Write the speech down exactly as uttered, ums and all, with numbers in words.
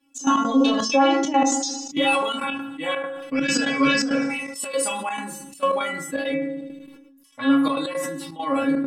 Sample illustrated test. Yeah, I want that. Yeah. What is it? What is it? So it's on Wednesday, it's on Wednesday, and I've got a lesson tomorrow.